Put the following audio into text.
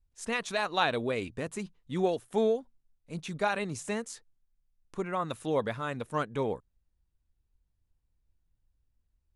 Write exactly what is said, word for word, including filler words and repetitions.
Snatch that light away, Betsy, you old fool. Ain't you got any sense? Put it on the floor behind the front door.